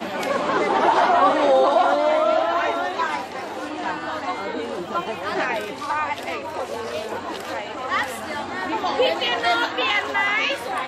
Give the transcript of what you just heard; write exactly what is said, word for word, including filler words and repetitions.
พี่เปียโนเปลี่ยนไหม